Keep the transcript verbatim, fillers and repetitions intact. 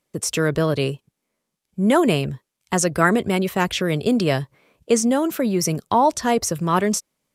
its durability. No Name, as a garment manufacturer in India, is known for using all types of modern